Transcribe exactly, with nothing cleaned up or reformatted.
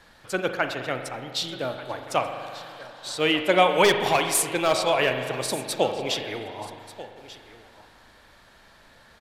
真的看起来像残疾的拐杖，所以这个我也不好意思跟他说，哎呀，你怎么送错东西给我啊？